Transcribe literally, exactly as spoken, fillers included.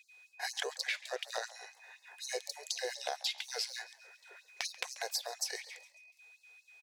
Lohnt sich Sportwagen eine gute Landstraße bis neunundzwanzig.